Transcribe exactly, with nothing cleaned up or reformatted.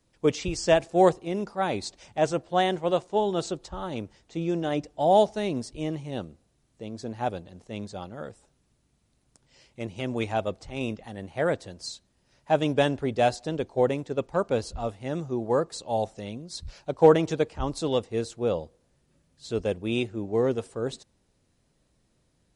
which he set forth in Christ as a plan for the fullness of time to unite all things in him, things in heaven and things on earth. In him we have obtained an inheritance, having been predestined according to the purpose of him who works all things, according to the counsel of his will, so that we who were the first